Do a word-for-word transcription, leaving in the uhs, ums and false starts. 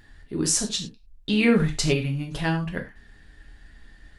It was such an irritating encounter.